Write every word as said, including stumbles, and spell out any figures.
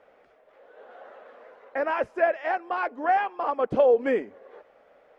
And I said, and my grandmama told me.